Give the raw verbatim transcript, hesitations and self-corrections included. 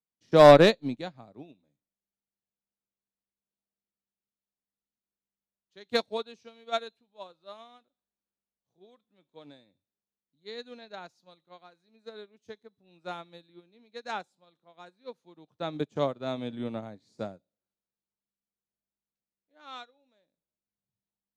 شارع میگه حرومه. چه که خودشو میبره تو بازار خورد میکنه، یه دونه دستمال کاغذی میذاره رو چک پونزده میلیونی، میگه دستمال کاغذی رو فروختم به چهارده میلیون و هشتصد. این حرومه.